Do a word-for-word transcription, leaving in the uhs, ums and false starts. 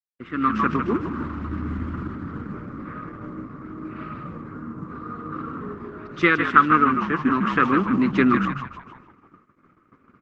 এসে নকশাটুকু চেয়ারের সামনের অংশের নকশা এবং নিচের নকশা